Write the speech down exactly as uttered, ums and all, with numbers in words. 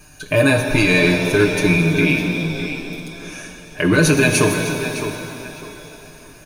N F P A thirteen D. A residential